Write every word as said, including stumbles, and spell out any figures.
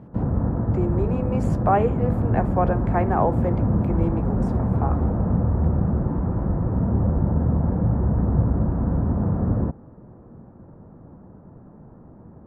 Die Minimis-Beihilfen erfordern keine aufwendigen Genehmigungsverfahren.